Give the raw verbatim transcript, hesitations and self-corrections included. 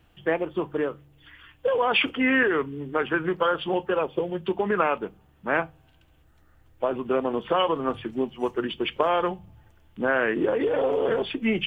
pega de surpresa. Eu acho que, às vezes, me parece uma operação muito combinada, né? Faz o drama no sábado, na segunda os motoristas param, né? E aí é, é o seguinte,